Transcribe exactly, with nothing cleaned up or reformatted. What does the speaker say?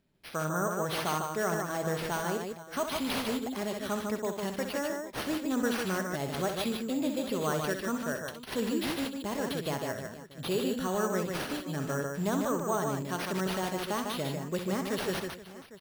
Firmer or softer on either side helps you sleep at a comfortable temperature. Sleep Number Smart Beds let you individualize your comfort, so you sleep better together. J D Power ranks Sleep Number number one in customer satisfaction with mattresses